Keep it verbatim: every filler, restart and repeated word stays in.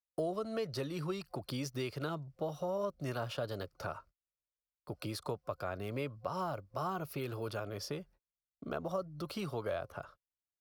Oven में जली हुई कुकीज़ देखना बहुत निराशाजनक था। कुकीज़ को पकाने में बार बार फ़ेल हो जाने से मैं बहुत दुखी हो गया था।